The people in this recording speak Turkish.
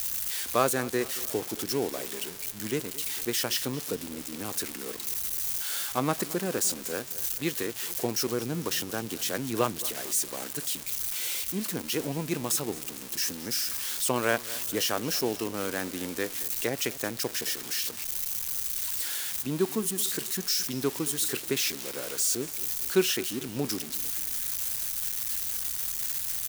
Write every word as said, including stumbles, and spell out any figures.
Bazen de korkutucu olayları gülerek ve şaşkınlıkla dinlediğimi hatırlıyorum. Anlattıkları arasında bir de komşularının başından geçen yılan hikayesi vardı ki, ilk önce onun bir masal olduğunu düşünmüş, sonra yaşanmış olduğunu öğrendiğimde gerçekten çok şaşırmıştım. bin dokuz yüz kırk üç bin dokuz yüz kırk beş yılları arası Kırşehir Mucuri